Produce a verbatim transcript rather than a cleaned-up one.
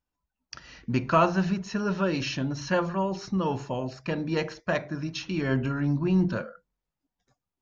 Because of its elevation, several snowfalls can be expected each year during winter.